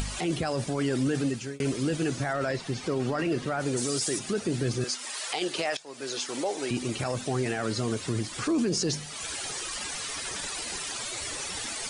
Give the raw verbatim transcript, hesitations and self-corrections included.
in California, living the dream, living in paradise, but still running and thriving a real estate flipping business and cash flow business remotely in California and Arizona through his proven system.